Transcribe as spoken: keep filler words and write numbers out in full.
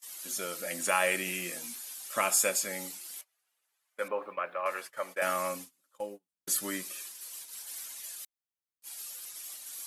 of anxiety and processing. Then both of my daughters come down cold this week.